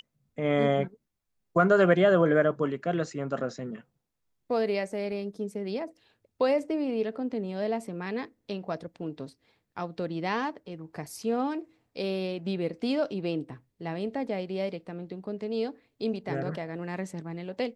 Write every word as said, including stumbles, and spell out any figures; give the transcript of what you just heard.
Eh, Ujú. ¿Cuándo debería de volver a publicar la siguiente reseña? Podría ser en quince días. Puedes dividir el contenido de la semana en cuatro puntos: autoridad, educación, eh, divertido y venta. La venta ya iría directamente a un contenido, invitando a Claro. que hagan una reserva en el hotel.